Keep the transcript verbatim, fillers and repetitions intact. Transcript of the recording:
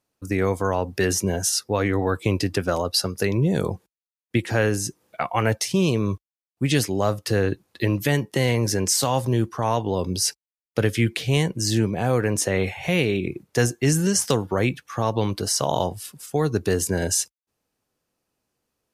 the overall business while you're working to develop something new. Because on a team, we just love to invent things and solve new problems. But if you can't zoom out and say, hey, does is this the right problem to solve for the business?